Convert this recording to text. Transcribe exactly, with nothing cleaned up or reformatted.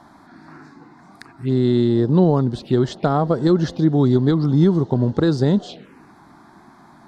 E no ônibus que eu estava, eu distribuí o meu livro como um presente.